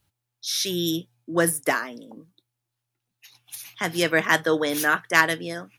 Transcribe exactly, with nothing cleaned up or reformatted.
she was dying. Have you ever had the wind knocked out of you?